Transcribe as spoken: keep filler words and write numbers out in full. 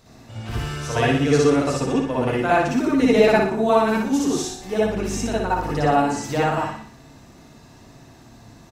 Selain tiga zona tersebut, pemerintah juga menyediakan ruangan khusus yang berisi tentang perjalanan sejarah.